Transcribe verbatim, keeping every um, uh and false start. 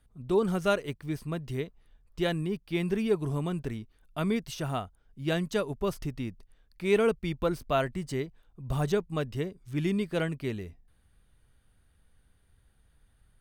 दोन हजार एकवीस मध्ये त्यांनी केंद्रीय गृहमंत्री अमित शहा यांच्या उपस्थितीत केरळ पीपल्स पार्टीचे भाजपमध्ये विलीनीकरण केले.